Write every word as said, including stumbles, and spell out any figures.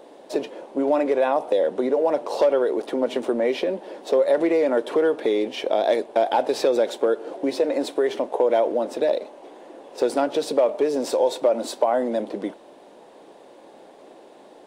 We want to get it out there, but you don't want to clutter it with too much information. So every day on our Twitter page, uh, at The Sales Expert, we send an inspirational quote out once a day. So it's not just about business, it's also about inspiring them to be